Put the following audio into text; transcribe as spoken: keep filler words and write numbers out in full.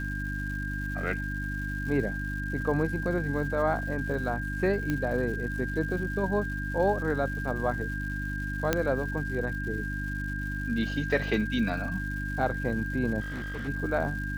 A ver. Mira, el común cincuenta cincuenta va entre la C y la D. El secreto de sus ojos o Relatos salvajes. ¿Cuál de las dos consideras que es? Dijiste Argentina, ¿no? Argentina, sí. Película